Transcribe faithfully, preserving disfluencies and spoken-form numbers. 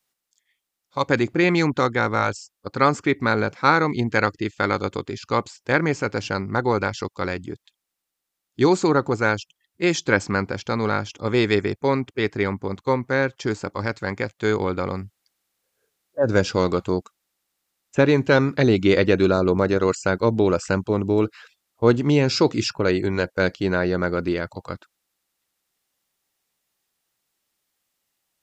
Ha pedig prémium taggá válsz, a transzkript mellett három interaktív feladatot is kapsz, természetesen megoldásokkal együtt. Jó szórakozást és stresszmentes tanulást a double-u double-u double-u pont patreon pont com per csőszapa hetvenkettő oldalon. Kedves hallgatók! Szerintem eléggé egyedülálló Magyarország abból a szempontból, hogy milyen sok iskolai ünneppel kínálja meg a diákokat.